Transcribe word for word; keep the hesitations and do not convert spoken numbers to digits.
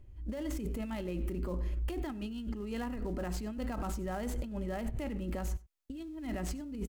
del sistema eléctrico, que también incluye la recuperación de capacidades en unidades térmicas y en generación